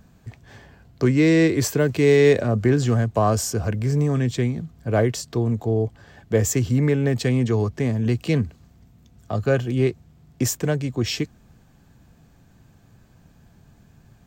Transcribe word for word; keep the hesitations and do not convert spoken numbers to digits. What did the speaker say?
تو یہ اس طرح کے بلز جو ہیں پاس ہرگز نہیں ہونے چاہیے. رائٹس تو ان کو ویسے ہی ملنے چاہیے جو ہوتے ہیں, لیکن اگر یہ اس طرح کی کوئی شک